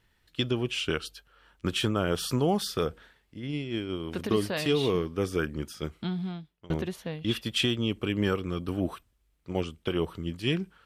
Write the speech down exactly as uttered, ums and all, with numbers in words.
скидывать шерсть, начиная с носа и вдоль тела до задницы. Угу. Вот. И в течение примерно двух, может, трех недель